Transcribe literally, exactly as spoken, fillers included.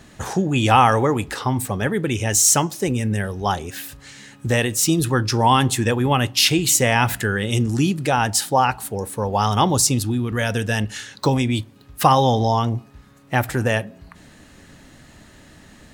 who we are, where we come from. Everybody has something in their life that it seems we're drawn to, that we want to chase after and leave God's flock for for a while. And almost seems we would rather than go maybe follow along after that